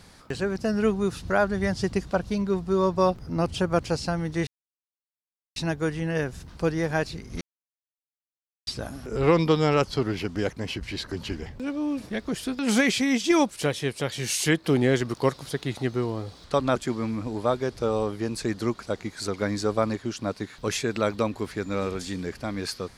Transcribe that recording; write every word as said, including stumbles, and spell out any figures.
Żeby ten ruch był sprawny, więcej tych parkingów było, bo no, trzeba czasami gdzieś na godzinę podjechać. I... Rondo na Racury, żeby jak najszybciej skończyli. Żeby jakoś to lżej się jeździło w czasie, w czasie szczytu, nie? Żeby korków takich nie było. To na co bym uwagę, to więcej dróg takich zorganizowanych już na tych osiedlach domków jednorodzinnych. Tam jest to